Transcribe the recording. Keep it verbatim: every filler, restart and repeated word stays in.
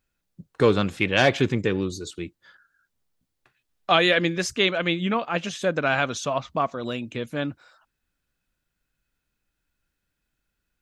goes undefeated. I actually think they lose this week. Oh, uh, yeah. I mean, this game, I mean, you know, I just said that I have a soft spot for Lane Kiffin.